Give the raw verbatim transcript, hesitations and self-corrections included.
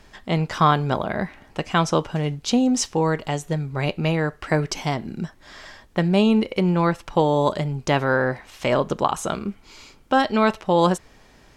and Con Miller. The council appointed James Ford as the mayor pro tem. The Maine and North Pole endeavor failed to blossom, but North Pole has